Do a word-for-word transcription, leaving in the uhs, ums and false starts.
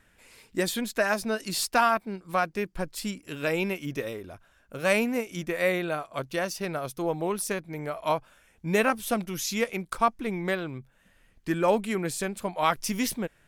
Jeg synes, der er sådan noget. I starten var det parti rene idealer. Rene idealer og jazzhænder og store målsætninger, og netop som du siger, en kobling mellem det lovgivende centrum og aktivisme.